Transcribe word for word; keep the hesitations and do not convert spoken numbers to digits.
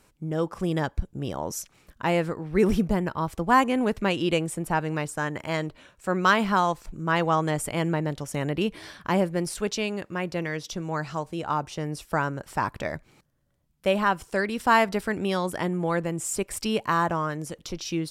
no cleanup meals. I have really been off the wagon with my eating since having my son, and for my health, my wellness, and my mental sanity, I have been switching my dinners to more healthy options from Factor. They have thirty-five different meals and more than sixty add-ons to choose